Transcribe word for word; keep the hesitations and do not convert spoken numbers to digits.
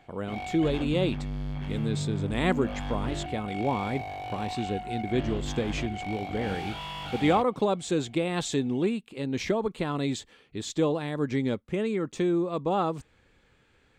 around two eighty-eight. Again, this is an average price countywide. Prices at individual stations will vary. But the Auto Club says gas in Leake and Neshoba counties is still averaging a penny or two above.